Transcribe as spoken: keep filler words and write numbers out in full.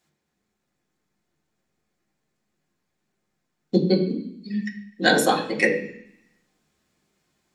لا صح كده.